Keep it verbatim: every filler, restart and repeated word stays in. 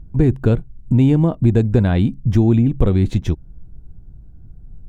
അംബേദ്കർ നിയമവിദഗ്ധനായി ജോലിയിൽ പ്രവേശിച്ചു.